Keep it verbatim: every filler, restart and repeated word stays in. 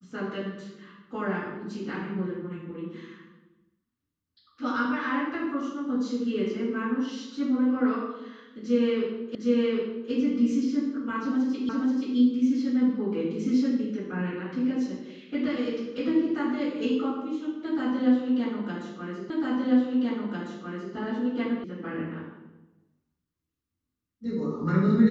Subject করা উচিত আমি বলে মনে করি। তো আমার আরেকটা প্রশ্ন হচ্ছে গিয়ে যে মানুষ যে মনে করো যে যে এই যে ডিসিশন মাঝে, মাঝে যে মাঝে, যে ইনডিসিশন এ ভোগে, ডিসিশন নিতে পারে না। ঠিক আছে? এটা এট এটা কি তাদের এই কনফিউশনটা তাদের আসলে কেন কাজ করে? যে তাদের আসলে কেন কাজ করে? যে তারা আসলে কেন নিতে পারে না? দেখো, আমার প্রথমে